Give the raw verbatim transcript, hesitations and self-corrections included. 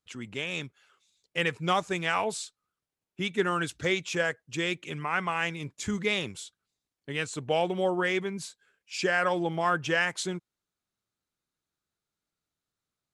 game. And if nothing else, he can earn his paycheck, Jake, in my mind, in two games against the Baltimore Ravens, shadow Lamar Jackson.